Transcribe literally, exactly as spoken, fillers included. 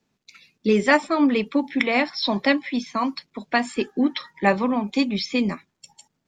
Les assemblées populaires sont impuissantes pour passer outre la volonté du Sénat.